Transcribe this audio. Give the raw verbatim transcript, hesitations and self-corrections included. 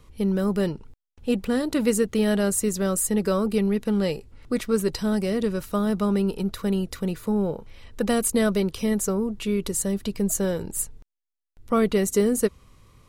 in Melbourne. He'd planned to visit the Adas Israel Synagogue in Ripponlea, which was the target of a firebombing in twenty twenty-four, but that's now been cancelled due to safety concerns. Protesters